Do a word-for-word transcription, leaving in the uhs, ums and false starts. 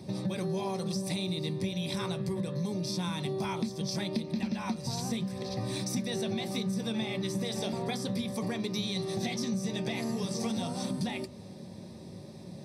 where the water was tainted and Benihana brewed up moonshine and bottles for drinking. Now knowledge is sacred. See, there's a method to the madness. There's a recipe for remedy and legends in the backwoods from the black